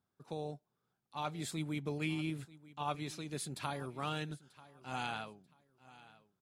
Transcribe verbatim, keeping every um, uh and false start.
Obviously, we believe, obviously, this entire run, uh,